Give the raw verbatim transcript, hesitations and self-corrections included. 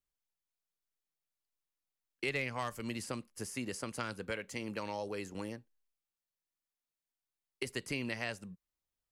It ain't hard for me to, some, to see that sometimes the better team don't always win. It's the team that has the